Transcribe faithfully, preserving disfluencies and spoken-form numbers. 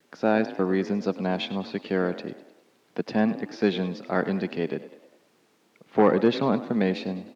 excised for reasons of national security. The ten excisions are indicated. For additional information,